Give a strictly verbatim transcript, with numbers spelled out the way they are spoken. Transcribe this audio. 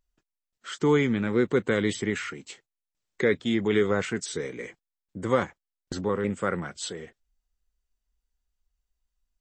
Что именно вы пытались решить? Какие были ваши цели? два. Сбор информации.